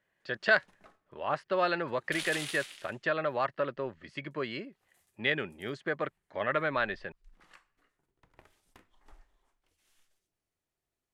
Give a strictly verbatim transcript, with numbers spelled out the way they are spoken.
చచ్చా! వాస్తవాలను వక్రీకరించే సంచలన వార్తలతో విసిగిపోయి నేను న్యూస్ పేపర్ కొనడమే మానేశాను.